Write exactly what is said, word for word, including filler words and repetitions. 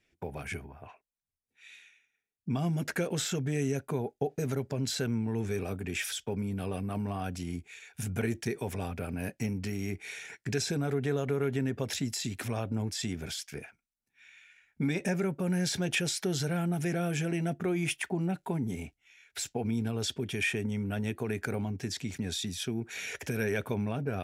považoval. Má matka o sobě jako o Evropance mluvila, když vzpomínala na mládí v Brity ovládané Indii, kde se narodila do rodiny patřící k vládnoucí vrstvě. My, Evropané, jsme často z rána vyráželi na projížďku na koni, vzpomínala s potěšením na několik romantických měsíců, které jako mladá